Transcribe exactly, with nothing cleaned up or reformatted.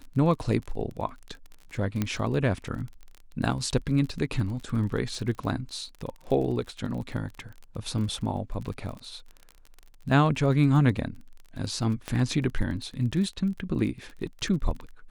Noah Claypole walked, dragging Charlotte after him, now stepping into the kennel to embrace at a glance the whole external character of some small public house, now jogging on again, as some fancied appearance induced him to believe it too public